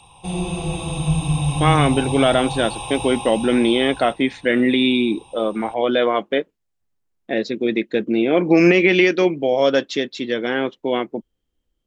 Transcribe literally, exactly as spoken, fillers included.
हाँ हाँ बिल्कुल आराम से जा सकते हैं, कोई प्रॉब्लम नहीं है, काफी फ्रेंडली माहौल है वहाँ पे। ऐसे कोई दिक्कत नहीं है, और घूमने के लिए तो बहुत अच्छी अच्छी जगह है, उसको आपको